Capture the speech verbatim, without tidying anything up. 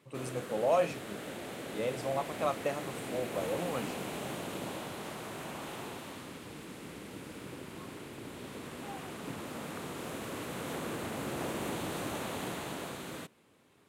turismo ecológico, e aí eles vão lá para aquela Terra do Fogo, aí é longe.